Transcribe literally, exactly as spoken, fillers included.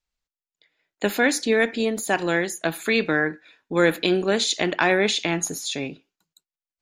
The first European settlers of Freeburg were of English and Irish ancestry.